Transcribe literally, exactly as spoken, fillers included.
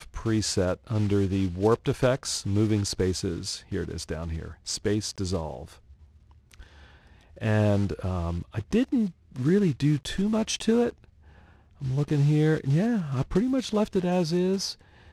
preset under the Warped Effects, Moving Spaces. Here it is down here, Space Dissolve. And um, I didn't really do too much to it. I'm looking here. Yeah, I pretty much left it as is.